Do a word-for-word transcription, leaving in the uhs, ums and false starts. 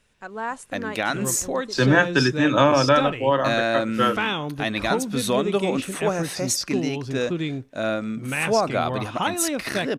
ein ganz ähm, eine ganz besondere und vorher festgelegte ähm, Vorgabe. Die haben ein Skript,